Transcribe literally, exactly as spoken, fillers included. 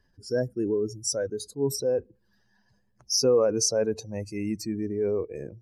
exactly what was inside this tool set. So I decided to make a YouTube video and